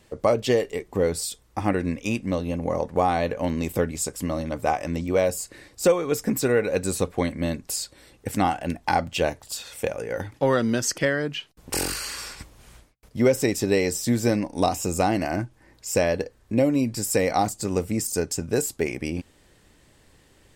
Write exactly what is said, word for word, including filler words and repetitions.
The budget, it grossed one hundred eight million dollars worldwide, only thirty-six million dollars of that in the U S, so it was considered a disappointment, if not an abject failure. Or a miscarriage? U S A Today's Susan Lasazina said, "No need to say hasta la vista to this baby."